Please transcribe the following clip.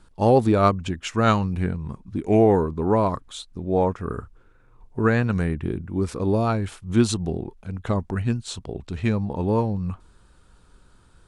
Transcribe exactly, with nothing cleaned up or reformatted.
All the objects round him, the ore, the rocks, the water, were animated with a life visible and comprehensible to him alone.